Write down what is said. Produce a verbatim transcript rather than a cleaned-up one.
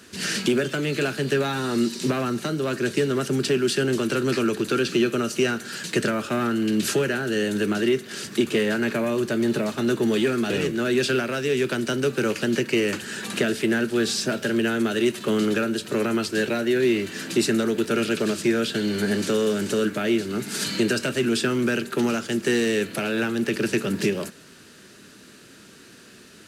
Y ver también que la gente va, va avanzando, va creciendo. Me hace mucha ilusión encontrarme con locutores que yo conocía que trabajaban fuera de, de Madrid y que han acabado también trabajando como yo en Madrid, ¿no? Ellos en la radio, yo cantando, pero gente que, que al final pues ha terminado en Madrid con grandes programas de radio y, y siendo locutores reconocidos en, en, todo, en todo el país, ¿no? Y entonces te hace ilusión ver cómo la gente paralelamente crece contigo.